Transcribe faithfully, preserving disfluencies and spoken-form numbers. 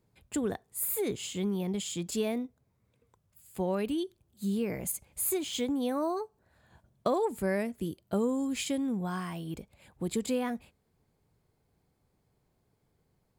住了四十年的时间。Forty years， 四十年哦。Over the ocean wide， 我就这样